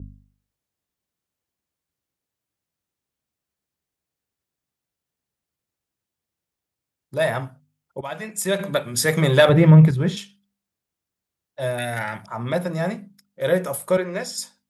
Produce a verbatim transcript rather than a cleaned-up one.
لا يا عم. وبعدين سيبك ب- سيبك من اللعبه دي، مونكيز وش. آه عامه يعني قرايه افكار الناس